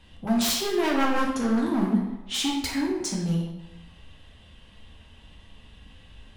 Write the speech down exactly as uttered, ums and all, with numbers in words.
When she and I were left alone, she turned to me.